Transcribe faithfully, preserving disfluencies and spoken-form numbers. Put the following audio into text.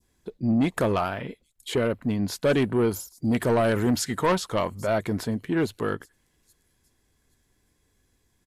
Nikolai Cherepnin studied with Nikolai Rimsky-Korsakov back in Saint Petersburg.